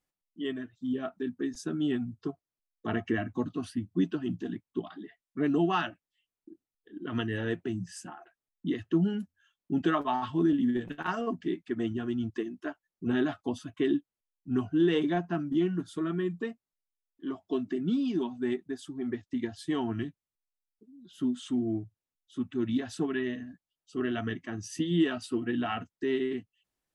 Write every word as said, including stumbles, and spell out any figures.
y energía del pensamiento para crear cortocircuitos intelectuales, renovar la manera de pensar. Y esto es un, un trabajo deliberado que, que Benjamin intenta. Una de las cosas que él nos lega también no es solamente los contenidos de, de sus investigaciones, su, su, su teoría sobre, sobre la mercancía, sobre el arte